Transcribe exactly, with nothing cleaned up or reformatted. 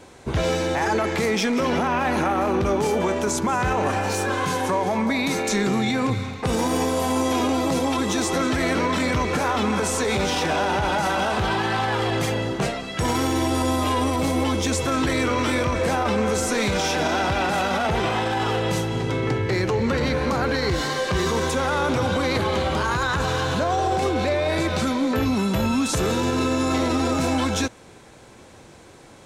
An occasional hi, hello with a smile from me to you. Ooh, just a little, little conversation. Ooh, just a little, little conversation. It'll make my day, it'll turn away my lonely blues. Ooh, just